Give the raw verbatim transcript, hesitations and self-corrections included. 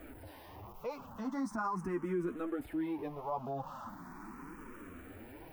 A J Styles debuts at number three in the Rumble.